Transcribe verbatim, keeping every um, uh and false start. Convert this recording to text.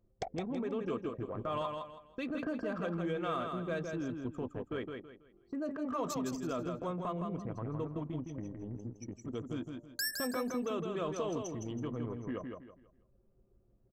年后没多久就完蛋了。这颗看起来很圆啊，应该是不错才对。现在更好奇的是啊，这官方目前好像都固定取名只取四个字，像刚刚的独角兽取名就很有趣哦。